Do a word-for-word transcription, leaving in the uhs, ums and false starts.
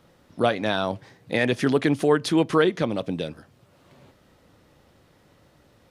right now, and if you're looking forward to a parade coming up in Denver.